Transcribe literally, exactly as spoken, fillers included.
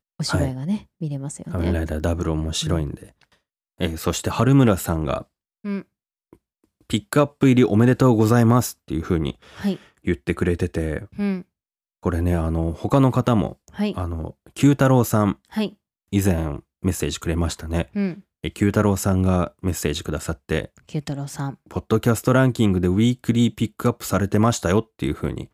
お芝居がね、見れますよね。仮面ライダーダブル面白いんで、うん、えー、そして春村さんが、うん、ピックアップ入りおめでとうございますっていう風に言ってくれてて、はい、うん、これね、あの他の方も、はい、あの九太郎さん、はい、以前メッセージくれましたね、うん、え九太郎さんがメッセージくださって、九太郎さん、ポッドキャストランキングでウィークリーピックアップされてましたよっていう風に